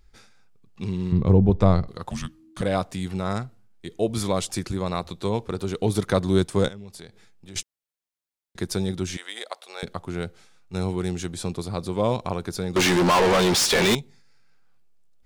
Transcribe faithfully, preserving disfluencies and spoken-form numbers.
mm, robota akože kreatívna je obzvlášť citlivá na toto, pretože ozrkadľuje tvoje emócie. Keď sa niekto živí, a to ne, akože nehovorím, že by som to zhadzoval, ale keď sa niekto živí malovaním steny,